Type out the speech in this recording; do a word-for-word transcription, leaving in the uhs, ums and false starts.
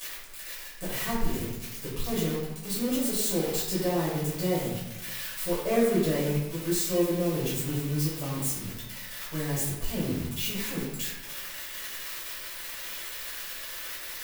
But happily, the pleasure was not of the sort to die in the day, for every day would restore the knowledge of William's advancement, whereas the pain, she hoped,